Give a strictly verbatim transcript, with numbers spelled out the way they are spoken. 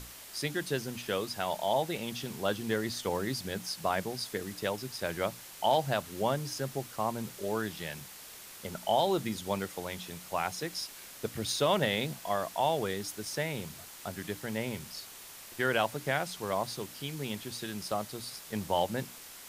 Syncretism shows how all the ancient legendary stories, myths, Bibles, fairy tales, et cetera, all have one simple common origin. In all of these wonderful ancient classics, the personae are always the same, under different names. Here at AlphaCast, we're also keenly interested in Santos' involvement